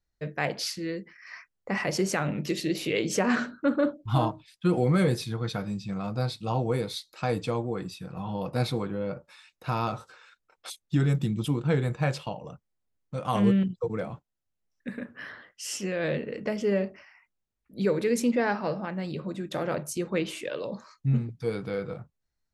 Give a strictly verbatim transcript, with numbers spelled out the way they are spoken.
白痴，但还是想就是学一下。好，就是我妹妹其实会小提琴，然后但是然后我也是，她也教过一些，然后但是我觉得她有点顶不住，她有点太吵了，呃耳朵嗯，受不了。是，但是有这个兴趣爱好的话，那以后就找找机会学喽。嗯，对的对的。